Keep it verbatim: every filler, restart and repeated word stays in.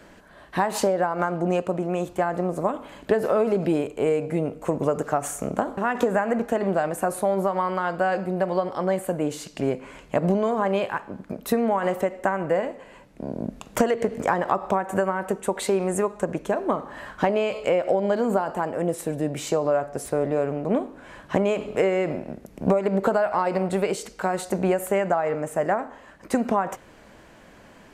Her şeye rağmen bunu yapabilmeye ihtiyacımız var. Biraz öyle bir e, gün kurguladık aslında. Herkesten de bir talebimiz var. Mesela son zamanlarda gündem olan anayasa değişikliği. Ya bunu hani tüm muhalefetten de talep et, yani AK Parti'den artık çok şeyimiz yok tabii ki ama hani e, onların zaten öne sürdüğü bir şey olarak da söylüyorum bunu. Hani e, böyle bu kadar ayrımcı ve eşitlik karşıtı bir yasaya dair mesela tüm parti